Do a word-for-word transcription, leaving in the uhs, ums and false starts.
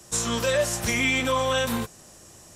Su destino en